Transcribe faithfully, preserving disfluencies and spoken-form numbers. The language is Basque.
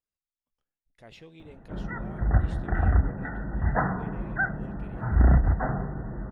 Khaxoggiren kasua historiak gordetuko du bere krudelkeriagatik.